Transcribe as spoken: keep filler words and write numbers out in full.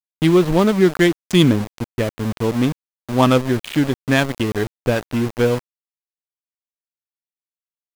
He was one of your great seamen, the captain told me, one of your shrewdest navigators, that D'Urville.